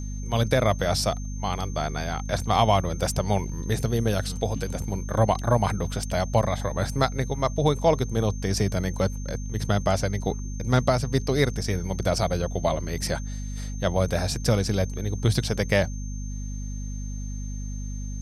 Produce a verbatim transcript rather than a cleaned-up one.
mä olin terapiassa maanantaina ja, ja sitten mä avauduin tästä mun, mistä viime jaksossa puhuttiin tästä mun roma, romahduksesta ja porrasromahdesta. Mä, niin mä puhuin kolmekymmentä minuuttia siitä, niin että et, miksi mä en pääse, niin kuin, että mä en pääse vittu irti siitä, että mun pitää saada joku valmiiksi ja, ja voi tehdä. Sitten se oli silleen, että niin pystyykö se tekemään